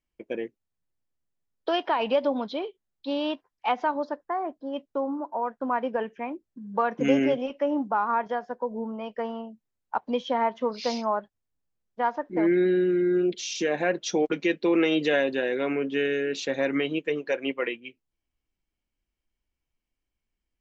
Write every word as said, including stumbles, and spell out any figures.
करे। तो एक आइडिया दो मुझे कि ऐसा हो सकता है कि तुम और तुम्हारी गर्लफ्रेंड बर्थडे के हम्म। लिए कहीं बाहर जा सको घूमने, कहीं अपने शहर छोड़ के कहीं और जा सकते हो। हम्म, शहर छोड़ के तो नहीं जाया जाएगा, मुझे शहर में ही कहीं करनी पड़ेगी।